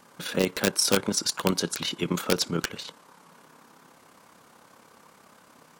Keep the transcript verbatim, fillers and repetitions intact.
Fähigkeitszeugnis ist grundsätzlich ebenfalls möglich.